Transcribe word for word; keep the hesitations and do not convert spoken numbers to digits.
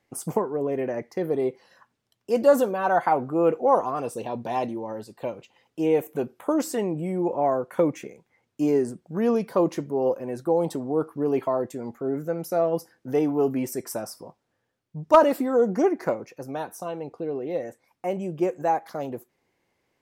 sport-related activity, it doesn't matter how good or honestly how bad you are as a coach. If the person you are coaching is really coachable and is going to work really hard to improve themselves, they will be successful. But if you're a good coach, as Matt Simon clearly is, and you get that kind of